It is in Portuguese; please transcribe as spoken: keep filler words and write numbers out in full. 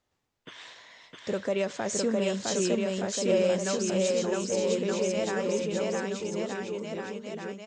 Trocaria facilmente, facilmente, não será, não será,